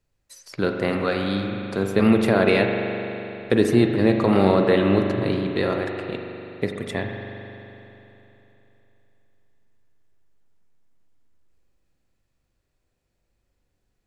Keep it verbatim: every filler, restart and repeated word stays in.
Lo tengo ahí, entonces hay mucha variedad, pero sí depende como del mood, ahí veo a ver qué escuchar.